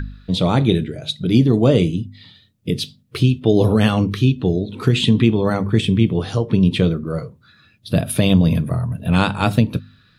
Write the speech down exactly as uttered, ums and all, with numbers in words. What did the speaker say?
And so I get addressed. But either way, it's people around people, Christian people around Christian people helping each other grow. It's that family environment. And I, I think the